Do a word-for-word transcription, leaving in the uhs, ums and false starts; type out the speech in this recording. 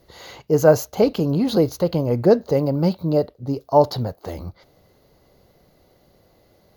is us taking, usually it's taking a good thing and making it the ultimate thing.